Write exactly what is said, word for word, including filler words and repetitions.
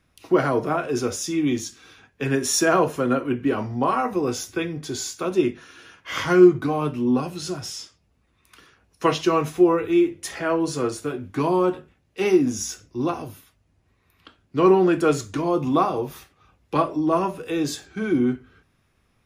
Well, that is a series in itself, and it would be a marvellous thing to study how God loves us. First John four eight tells us that God is love. Not only does God love, but love is who